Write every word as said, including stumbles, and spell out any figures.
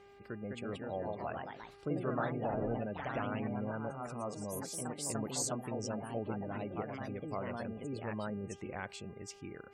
nature of all life. Please remind me that I live in a dynamic cosmos in which something is unfolding that I get to be a part of, and please remind me that the action is here.